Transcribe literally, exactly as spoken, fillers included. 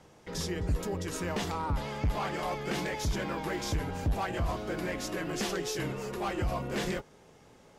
Shit, torches held high. Fire up the next generation. Fire up the next demonstration. Fire up the hip.